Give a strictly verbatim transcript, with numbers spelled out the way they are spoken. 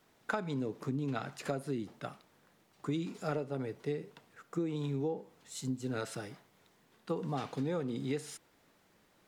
神の国が近づいた。悔い改めて福音を信じなさい。と、まあ、このようにイエス